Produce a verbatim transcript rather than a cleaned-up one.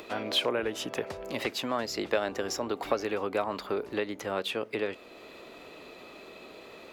sur la laïcité. Effectivement, et c'est hyper intéressant de croiser les regards entre la littérature et la